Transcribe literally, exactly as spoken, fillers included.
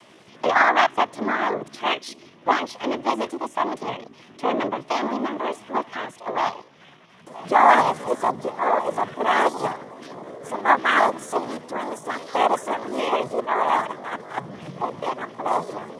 The Arrowhead said tomorrow with church, lunch, and a visit to the cemetery to remember family members who have passed away. Joel is a Joel is a pleasure. So my mouth seemed during the thirty-seven years of our life.